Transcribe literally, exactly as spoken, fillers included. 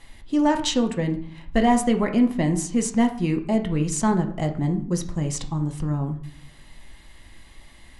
He left children, but as they were infants, his nephew Edwy, son of Edmund, was placed on the throne.